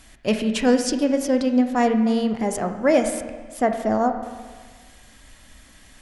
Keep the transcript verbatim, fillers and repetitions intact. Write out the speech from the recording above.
If you chose to give it so dignified a name as a risk, said Philip,